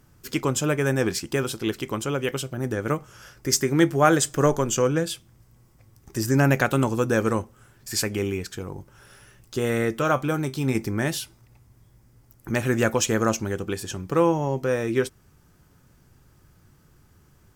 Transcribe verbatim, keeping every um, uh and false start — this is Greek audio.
λευκή κονσόλα και δεν έβρισκε. Και έδωσε τη λευκή κονσόλα διακόσια πενήντα ευρώ, τη στιγμή που άλλες Pro κονσόλες τις δίνανε εκατόν ογδόντα ευρώ στις αγγελίες, ξέρω εγώ. Και τώρα πλέον εκεί είναι οι τιμές. Μέχρι διακόσια ευρώ, ας πούμε, για το PlayStation Pro, γύρω